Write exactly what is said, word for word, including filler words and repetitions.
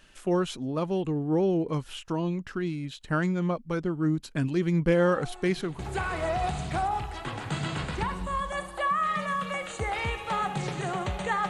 Force leveled a row of strong trees, tearing them up by the roots and leaving bare a space of